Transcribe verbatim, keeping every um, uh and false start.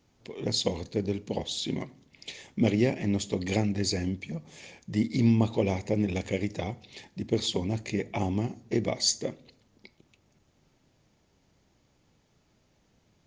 la sorte del prossimo. Maria è il nostro grande esempio di immacolata nella carità, di persona che ama e basta.